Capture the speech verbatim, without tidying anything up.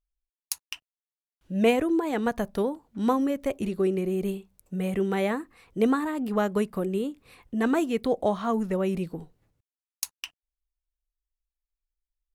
Meru maya matatũ maumĩte irigũ-inĩ rĩrĩ. Meru maya nĩ ma rangi wa ngoikoni na maigĩtwo o hau thĩ wa irigũ.